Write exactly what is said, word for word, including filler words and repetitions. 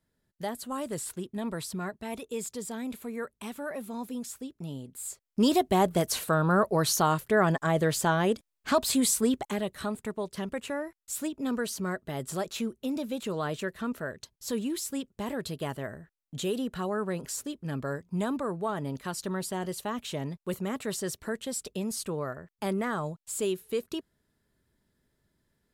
That's why the Sleep Number Smart Bed is designed for your ever-evolving sleep needs. Need a bed that's firmer or softer on either side? Helps you sleep at a comfortable temperature? Sleep Number Smart Beds let you individualize your comfort, so you sleep better together. J D Power ranks Sleep Number number one in customer satisfaction with mattresses purchased in-store. And now, save fifty percent